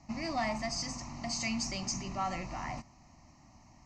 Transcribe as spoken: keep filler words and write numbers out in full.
I realize that's just a strange thing to be bothered by.